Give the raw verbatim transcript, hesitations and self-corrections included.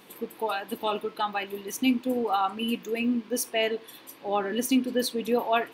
could call, the call could come while you're listening to uh, me doing the spell or listening to this video, or